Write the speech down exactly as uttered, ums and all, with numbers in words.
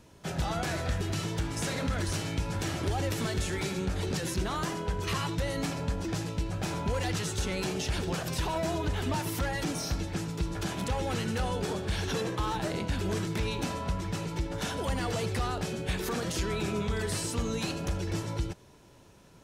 Alright, second verse. What if my dream does not happen? Would I just change what I've told my friends? Don't wanna know who I would be when I wake up from a dreamer's sleep.